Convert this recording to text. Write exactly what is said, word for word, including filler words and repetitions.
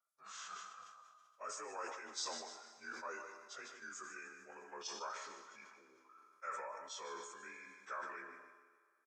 I feel like in somewhat, you, I take you for being one of the most irrational people ever, and so for me, gambling